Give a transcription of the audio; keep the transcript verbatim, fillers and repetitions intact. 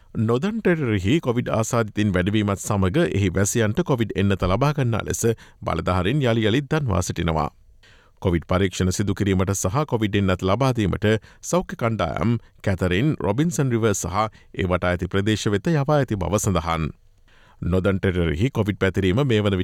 නොදන්ටරෙහි Covid ආසාධිතින් වැඩවීමත් සමග එහි වැසියන්ට Covid එන්නත ලබාගන්නා ලෙස බලධාරින් යළි යළිත් දන්වා සිටිනවා. කොවිඩ් පරීක්ෂණ සිදුකිරීමට සහ කොවිඩ් එන්නත් ලබාදීමට සෞඛ්‍ය කණ්ඩායම් කැතරින් රොබින්සන් රිවර් සහ ඒවට ඇති ප්‍රදේශ වෙත යවා ඇති බව සඳහන්. නොදන්ටරෙහි කොවිඩ් පැතිරීම මේ වන